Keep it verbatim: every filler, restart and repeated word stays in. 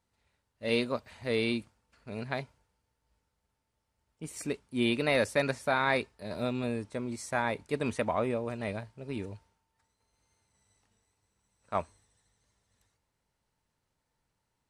thì thì mình thấy gì cái này là center size um, trong size chứ mình sẽ bỏ vô cái này coi nó có gì không? Không.